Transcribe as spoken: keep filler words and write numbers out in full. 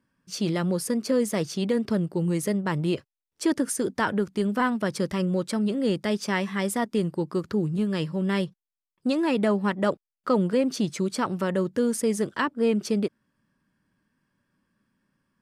chỉ là một sân chơi giải trí đơn thuần của người dân bản địa, chưa thực sự tạo được tiếng vang và trở thành một trong những nghề tay trái hái ra tiền của cược thủ như ngày hôm nay. Những ngày đầu hoạt động, cổng game chỉ chú trọng vào đầu tư xây dựng app game trên điện